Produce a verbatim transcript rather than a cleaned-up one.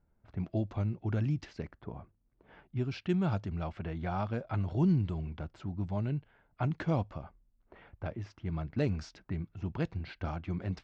dem Opern- oder Liedsektor. Ihre Stimme hat im Laufe der Jahre an Rundung dazu gewonnen, an Körper. Da ist jemand längst dem Soubrettenstadium entwachsen,